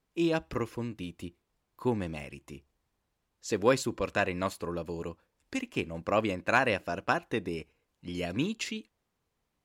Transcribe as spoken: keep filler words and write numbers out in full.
e approfonditi come meriti. Se vuoi supportare il nostro lavoro, perché non provi a entrare a far parte degli Amici